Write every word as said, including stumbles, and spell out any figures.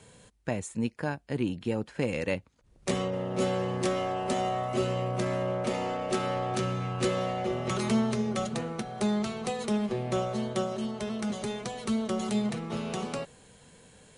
pesnika Rige od Fere.